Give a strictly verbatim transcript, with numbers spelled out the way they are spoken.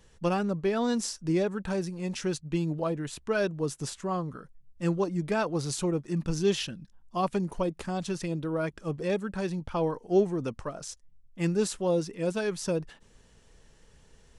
But on the balance, the advertising interest being wider spread was the stronger, and what you got was a sort of imposition, often quite conscious and direct, of advertising power over the press. And this was, as I have said,